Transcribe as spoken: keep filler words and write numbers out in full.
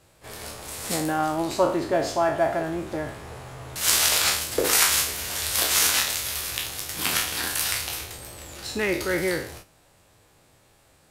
And uh, we'll just let these guys slide back underneath there. Snake right here.